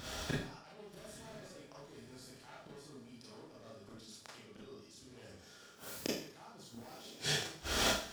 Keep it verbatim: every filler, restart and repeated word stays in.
I don't, that's why I say, okay, there's the cop also we don't about the British capabilities. We have the cop is watching.